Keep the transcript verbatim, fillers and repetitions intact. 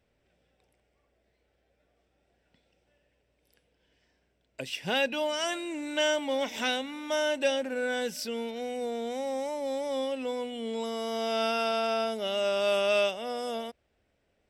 أشهد أن محمد رسول الله.